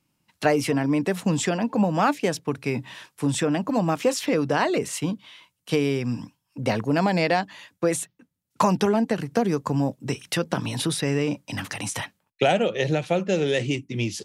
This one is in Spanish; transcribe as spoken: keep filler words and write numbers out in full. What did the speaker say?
Tradicionalmente funcionan como mafias porque funcionan como mafias feudales, ¿sí? Que de alguna manera, pues, controlan territorio, como de hecho también sucede en Afganistán. Claro, es la falta de legitimiz-